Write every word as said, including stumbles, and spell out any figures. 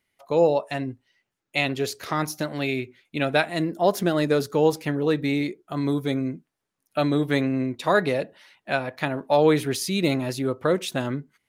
goal and, and just constantly, you know, that, and ultimately those goals can really be a moving, a moving target, uh, kind of always receding as you approach them.